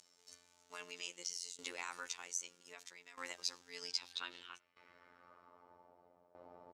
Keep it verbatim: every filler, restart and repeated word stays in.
when we made the decision to do advertising, you have to remember that was a really tough time in hospital.